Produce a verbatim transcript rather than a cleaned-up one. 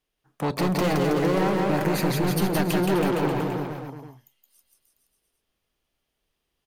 Potentea gurea berriz asmatzen dakigulako.